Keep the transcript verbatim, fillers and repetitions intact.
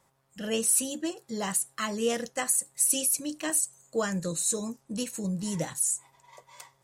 Recibe las alertas sísmicas cuando son difundidas.